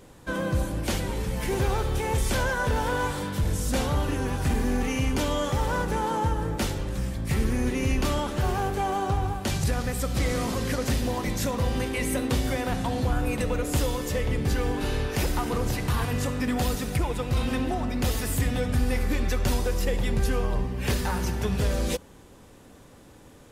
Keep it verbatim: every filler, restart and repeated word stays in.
머리처럼 내 일상도 꽤나 엉망이 돼버렸어. 책임져. 아무렇지 않은 척 드리워진 표정도 내 모든 것을 스며든 내 흔적도 다 책임져. 아직도 내